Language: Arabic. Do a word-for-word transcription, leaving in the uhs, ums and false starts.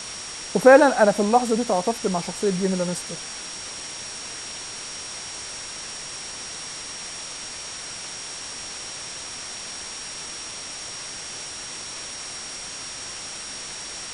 وفعلا انا في اللحظه دي تعاطفت مع شخصيه جيمي لانستر.